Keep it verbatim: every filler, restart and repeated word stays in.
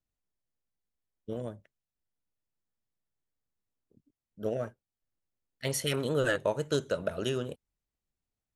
Đúng rồi, đúng rồi. Anh xem những người có cái tư tưởng bảo lưu nhé,